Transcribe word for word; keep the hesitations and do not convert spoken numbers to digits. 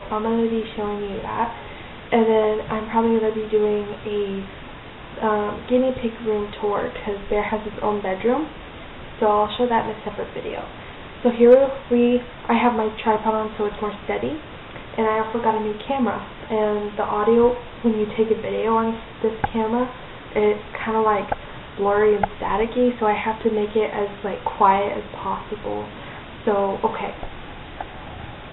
I'm going to be showing you that. And then I'm probably going to be doing a um, guinea pig room tour because Bear has his own bedroom. So I'll show that in a separate video. So here we, I have my tripod on so it's more steady. And I also got a new camera. And the audio, when you take a video on this camera, it's kind of like blurry and staticky, so I have to make it as like quiet as possible. So, okay.